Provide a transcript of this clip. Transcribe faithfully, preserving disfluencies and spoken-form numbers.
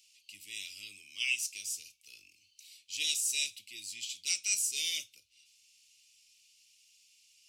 que vem errando mais que acertando. Já é certo que existe data certa